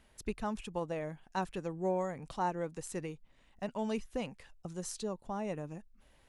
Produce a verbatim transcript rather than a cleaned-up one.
Let's be comfortable there after the roar and clatter of the city, and only think of the still quiet of it.